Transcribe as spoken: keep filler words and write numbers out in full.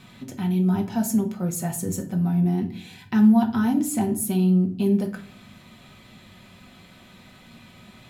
and in my personal processes at the moment, and what I'm sensing in the